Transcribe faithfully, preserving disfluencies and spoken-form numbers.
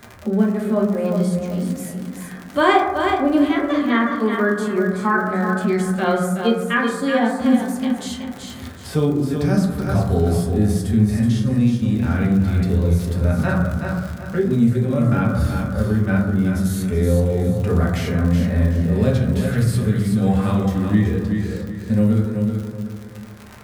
wonderful, grandiose dreams. But, but when you hand the hat over to your partner, to your spouse, it's actually a pencil sketch. So the task for couples is to intentionally be adding details to that map. Right? When you think about a map, every map needs a scale, direction, and a legend, right? So that you know how to read it. And over the, over the